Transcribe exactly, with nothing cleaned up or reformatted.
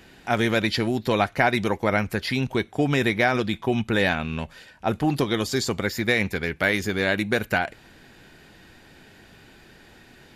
aveva ricevuto la Calibro quarantacinque come regalo di compleanno, al punto che lo stesso presidente del Paese della Libertà